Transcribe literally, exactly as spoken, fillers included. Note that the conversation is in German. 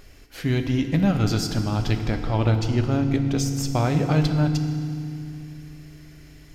Für die innere Systematik der Chordatiere gibt es zwei Alternativen.